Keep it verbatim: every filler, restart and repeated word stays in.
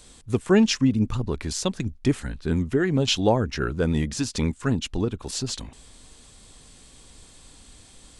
The French reading public is something different and very much larger than the existing French political system.